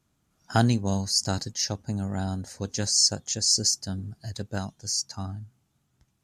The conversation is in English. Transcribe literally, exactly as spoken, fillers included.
Honeywell started shopping around for just such a system at about this time.